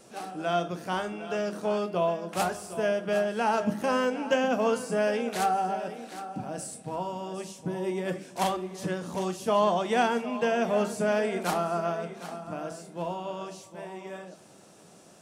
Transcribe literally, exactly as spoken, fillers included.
لبخند خدا بسته به لبخند حسین است، پس باش به آنچه خوشایند حسین است، پس باش به